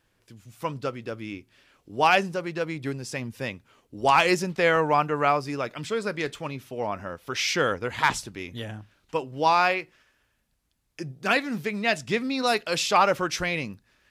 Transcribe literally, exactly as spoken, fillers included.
from W W E. Why isn't W W E doing the same thing? Why isn't there a Ronda Rousey? Like, I'm sure there's going to be a twenty-four on her for sure. There has to be. Yeah. But why? Not even vignettes. Give me like a shot of her training.